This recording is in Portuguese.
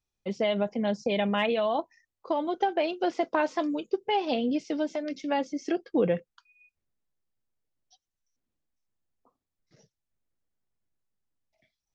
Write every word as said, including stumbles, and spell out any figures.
reserva financeira maior, como também você passa muito perrengue se você não tivesse estrutura.